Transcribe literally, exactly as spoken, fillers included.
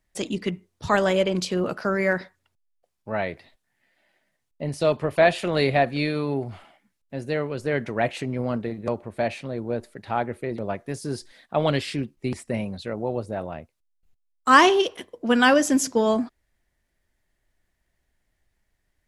that you could parlay it into a career. Right. And so professionally, have you, is there, was there a direction you wanted to go professionally with photography? You're like, this is, I want to shoot these things, or what was that like? I, when I was in school,